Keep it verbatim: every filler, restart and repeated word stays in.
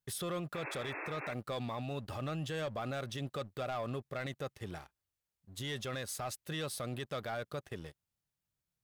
କିଶୋରଙ୍କ ଚରିତ୍ର ତାଙ୍କ ମାମୁଁ ଧନଞ୍ଜୟ ବାନାର୍ଜୀଙ୍କ ଦ୍ୱାରା ଅନୁପ୍ରାଣିତ ଥିଲା, ଯିଏ ଜଣେ ଶାସ୍ତ୍ରୀୟ ସଙ୍ଗୀତ ଗାୟକ ଥିଲେ ।